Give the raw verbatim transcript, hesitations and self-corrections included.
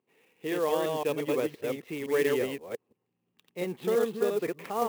here on W S M T Radio. In terms of the